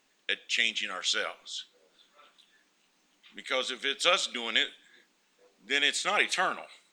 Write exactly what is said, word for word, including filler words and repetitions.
at changing ourselves. Because if it's us doing it, then it's not eternal.